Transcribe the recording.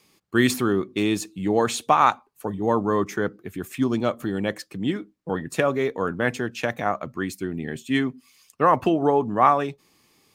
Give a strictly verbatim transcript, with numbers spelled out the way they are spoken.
Breeze Through is your spot for your road trip. If you're fueling up for your next commute or your tailgate or adventure, check out a Breeze Through nearest you. They're on Pool Road in Raleigh.